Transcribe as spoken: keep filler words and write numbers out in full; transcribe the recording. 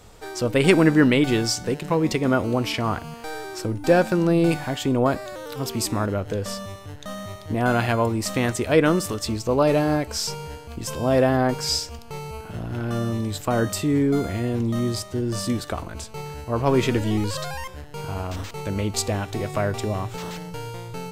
So if they hit one of your mages, they could probably take them out in one shot. So definitely, actually, you know what? Let's be smart about this. Now that I have all these fancy items, let's use the light axe, use the light axe, um, use fire two, and use the Zeus gauntlet. Or I probably should have used uh, the mage staff to get fire two off.